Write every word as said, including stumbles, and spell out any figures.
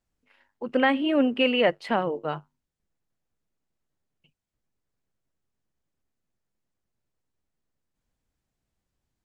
उतना ही उनके लिए अच्छा होगा।